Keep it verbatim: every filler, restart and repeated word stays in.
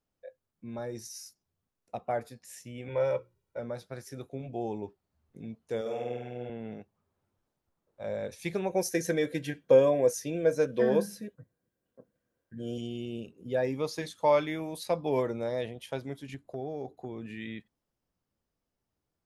mas a parte de cima é mais parecido com um bolo. Então, é, fica numa consistência meio que de pão, assim, mas é doce. E, e aí você escolhe o sabor, né? A gente faz muito de coco, de